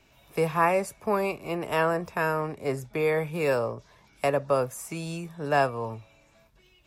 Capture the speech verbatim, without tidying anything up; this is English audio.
The highest point in Allentown is Bear Hill at above sea level.